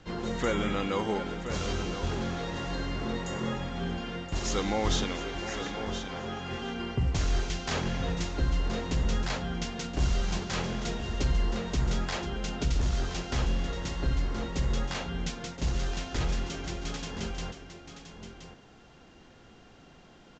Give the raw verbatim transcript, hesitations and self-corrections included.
Feeling on the hook. It's emotional.